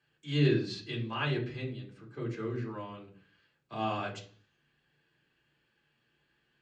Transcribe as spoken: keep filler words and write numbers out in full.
is, in my opinion, for Coach Orgeron, uh,